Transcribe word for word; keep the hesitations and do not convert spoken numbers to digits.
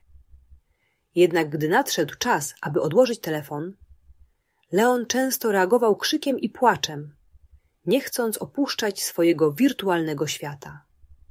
Jednak gdy nadszedł czas, aby odłożyć telefon, Leon często reagował krzykiem i płaczem, nie chcąc opuszczać swojego wirtualnego świata.